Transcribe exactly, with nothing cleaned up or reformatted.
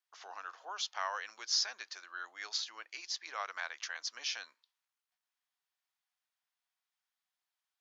four hundred horsepower and would send it to the rear wheels through an eight-speed automatic transmission.